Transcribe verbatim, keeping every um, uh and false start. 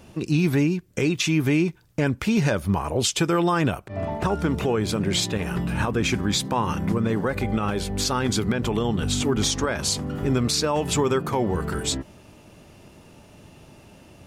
E V, H E V, and P H E V models to their lineup. Help employees understand how they should respond when they recognize signs of mental illness or distress in themselves or their coworkers.